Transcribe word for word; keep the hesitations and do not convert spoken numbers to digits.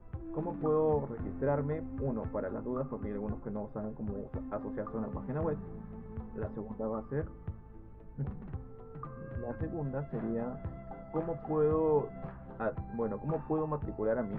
¿Cómo puedo registrarme? Uno, para las dudas, porque hay algunos que no saben cómo asociarse a una página web. La segunda va a ser la segunda sería cómo puedo a, bueno cómo puedo matricular a mi